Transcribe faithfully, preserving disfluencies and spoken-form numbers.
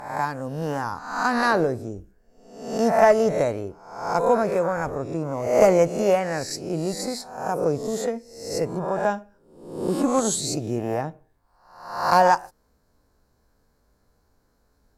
κάνω μία ανάλογη ή καλύτερη, ακόμα και εγώ να προτείνω τελετή έναρξη ή λήξης, θα βοηθούσε σε τίποτα, όχι μόνο στη συγκυρία, αλλά